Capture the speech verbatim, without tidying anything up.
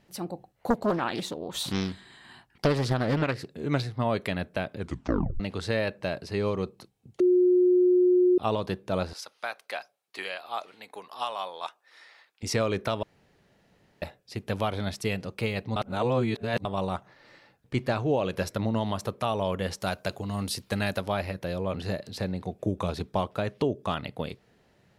se on kokonaisuus. Mm. Toisin sanoen, ymmärsinkö mä oikein, että, että niin kuin se, että sä joudut, aloitit tällaisessa pätkätyöalalla, niin kuin alalla, niin se oli tavallaan sitten varsinaisesti siihen, että okei, että mun tavalla pitää huoli tästä mun omasta taloudesta, että kun on sitten näitä vaiheita, jolloin se, se niin kuin kuukausipalkka ei tulekaan niin kuin